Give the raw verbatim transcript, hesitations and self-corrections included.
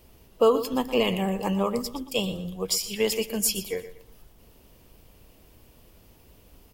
Both McLennard and Lawrence Montaigne were seriously considered.